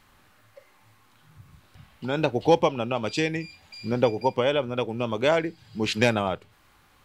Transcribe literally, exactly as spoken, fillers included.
Mnaenda kukopa, mnanunua macheni, mnaenda kukopa hela, mnaenda kununua magari, mshindane na watu.